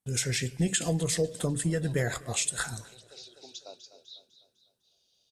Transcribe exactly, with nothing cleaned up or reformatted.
Dus er zit niks anders op dan via de bergpas te gaan.